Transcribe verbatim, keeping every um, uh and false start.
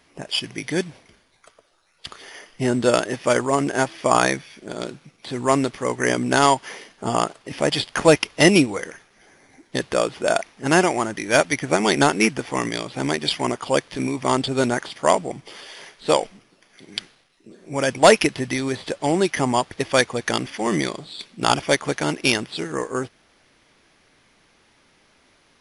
That should be good. And uh, if I run F five uh, to run the program now, uh, if I just click anywhere, it does that. And I don't want to do that because I might not need the formulas. I might just want to click to move on to the next problem. So what I'd like it to do is to only come up if I click on formulas, not if I click on answer or earth.